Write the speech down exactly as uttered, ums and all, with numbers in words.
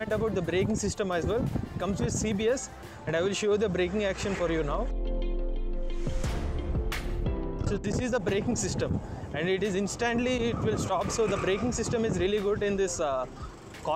About the braking system as well, comes with C B S, and I will show the braking action for you now. So this is the braking system, and it is instantly it will stop. So the braking system is really good in this uh,